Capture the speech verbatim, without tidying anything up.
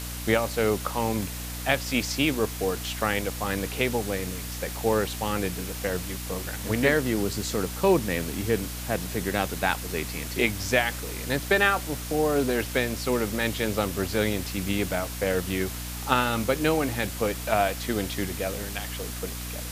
We also combed F C C reports trying to find the cable landings that corresponded to the Fairview program. We Fairview was this sort of code name that you hadn't, hadn't figured out that that was A T and T. Exactly. And it's been out before. There's been sort of mentions on Brazilian T V about Fairview, um, but no one had put uh, two and two together and actually put it together.